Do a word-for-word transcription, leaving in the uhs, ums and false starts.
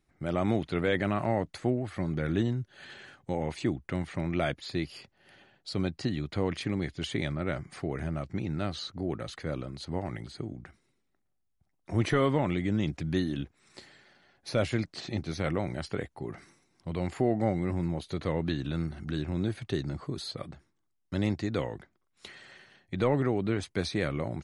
Mellan motorvägarna A två från Berlin och A fjorton från Leipzig, som ett tiotal kilometer senare får henne att minnas gårdagskvällens varningsord. Hon kör vanligen inte bil, särskilt inte så här långa sträckor. Och de få gånger hon måste ta bilen blir hon nu för tiden skjutsad. Men inte idag. Idag råder speciella omständigheter.